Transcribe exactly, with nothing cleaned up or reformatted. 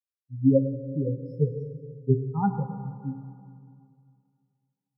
U X two X six with context.